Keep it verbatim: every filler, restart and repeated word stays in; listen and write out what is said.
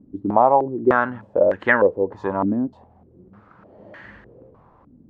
Here's the model again, uh, the camera focusing on that.